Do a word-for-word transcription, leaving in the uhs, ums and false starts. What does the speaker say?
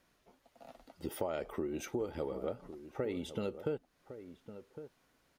The fire crews were, however, praised on a personal